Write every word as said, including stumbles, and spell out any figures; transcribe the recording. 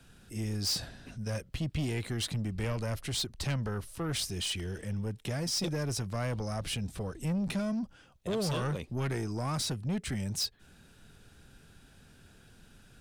is that P P acres can be baled after September first this year, and would guys see that as a viable option for income, or Absolutely. would a loss of nutrients